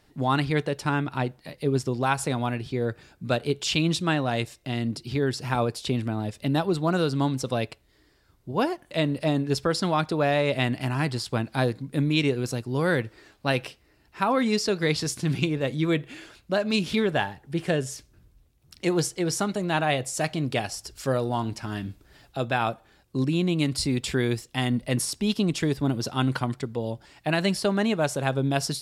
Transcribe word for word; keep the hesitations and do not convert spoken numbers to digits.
want to hear at that time. I it was the last thing I wanted to hear, but it changed my life, and here's how it's changed my life. And that was one of those moments of like, what? And and this person walked away, and and I just went, I immediately was like, Lord, like, how are you so gracious to me that you would let me hear that? Because it was it was something that I had second guessed for a long time about leaning into truth and and speaking truth when it was uncomfortable. And I think so many of us that have a message